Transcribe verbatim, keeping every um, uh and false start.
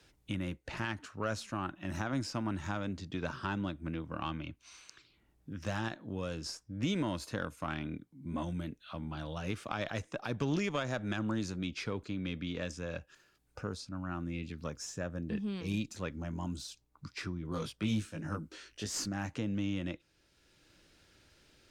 in a packed restaurant and having someone having to do the Heimlich maneuver on me. That was the most terrifying moment of my life. I I, th- I believe I have memories of me choking maybe as a person around the age of like seven to mm-hmm. eight, like my mom's chewy roast beef and her just smacking me. And it,